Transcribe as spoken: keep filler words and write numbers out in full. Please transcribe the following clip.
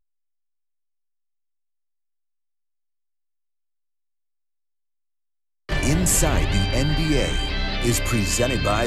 Inside the N B A is presented by